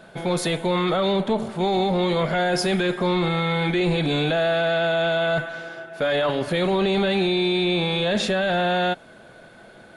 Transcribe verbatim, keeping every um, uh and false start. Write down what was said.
أنفسكم أو تخفوه يحاسبكم به الله فيغفر لمن يشاء